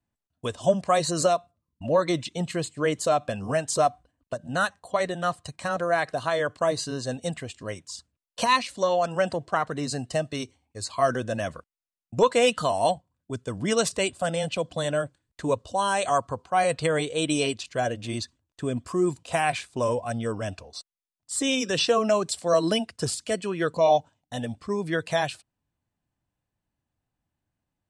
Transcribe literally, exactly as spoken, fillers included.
With home prices up, mortgage interest rates up, and rents up, but not quite enough to counteract the higher prices and interest rates, cash flow on rental properties in Tempe is harder than ever. Book a call with the Real Estate Financial Planner to apply our proprietary eighty-eight strategies to improve cash flow on your rentals. See the show notes for a link to schedule your call and improve your cash flow.